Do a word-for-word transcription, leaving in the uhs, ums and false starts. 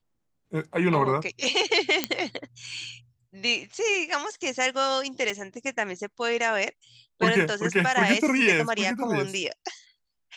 Eh, hay uno, ¿verdad? Ok. Di- Sí, digamos que es algo interesante que también se puede ir a ver, ¿Por pero qué? ¿Por entonces qué? ¿Por para qué te eso sí te ríes? ¿Por tomaría qué te como un ríes? día.